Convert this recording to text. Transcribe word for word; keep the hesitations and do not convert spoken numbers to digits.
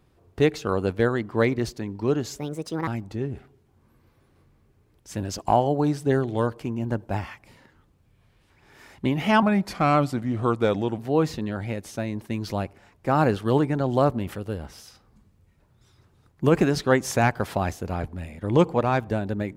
Picture are the very greatest and goodest things that you and I do. Sin is always there lurking in the back. I mean, how many times have you heard that little voice in your head saying things like, God is really going to love me for this? Look at this great sacrifice that I've made. Or look what I've done to make